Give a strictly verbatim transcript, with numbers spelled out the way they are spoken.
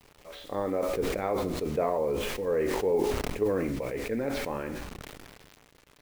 on up to thousands of dollars for a, quote, touring bike, and that's fine.